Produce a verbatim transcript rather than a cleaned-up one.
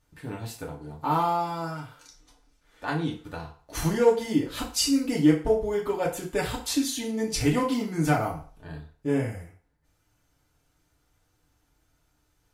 표현을 하시더라고요. 아... 땅이 이쁘다. 구역이 합치는 게 예뻐 보일 것 같을 때 합칠 수 있는 재력이 있는 사람. 네. 예.